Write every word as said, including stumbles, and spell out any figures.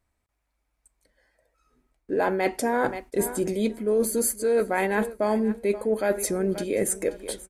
Lametta ist die liebloseste Weihnachtsbaumdekoration, die es gibt.